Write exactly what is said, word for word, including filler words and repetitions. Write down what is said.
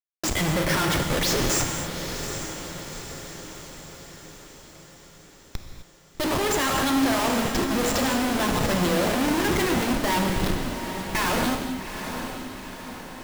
and the controversies. The course outcomes are all listed on the left for you, and I'm not going to read them out.